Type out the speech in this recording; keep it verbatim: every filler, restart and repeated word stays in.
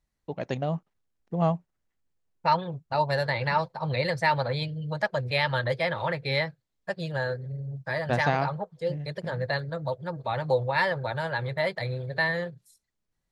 Cũng ngoại tình đâu, đúng không? Không, đâu phải tai nạn đâu, ông nghĩ làm sao mà tự nhiên nguyên tắc bình ga mà để cháy nổ này kia. Tất nhiên là phải làm Là sao cho sao? ống hút chứ, Ừ. cái tức là người ta nó bột nó vợ nó buồn quá, xong vợ nó làm như thế tại vì người ta